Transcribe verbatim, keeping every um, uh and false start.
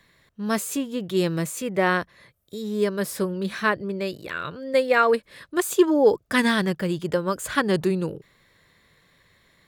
ꯃꯁꯤꯒꯤ ꯒꯦꯝ ꯑꯁꯤꯗ ꯏ ꯑꯃꯁꯨꯡ ꯃꯤꯍꯥꯠ ꯃꯤꯅꯩ ꯌꯥꯝꯅ ꯌꯥꯎꯏ꯫ ꯃꯁꯤꯕꯨ ꯀꯅꯥꯅ ꯀꯔꯤꯒꯤꯗꯃꯛ ꯁꯥꯟꯅꯗꯣꯏꯅꯣ?